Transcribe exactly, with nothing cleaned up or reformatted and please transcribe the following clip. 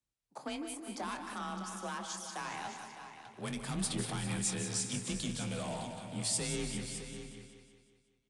Quince.com slash style. When it comes to your finances, you think you've done it all. You've saved, you've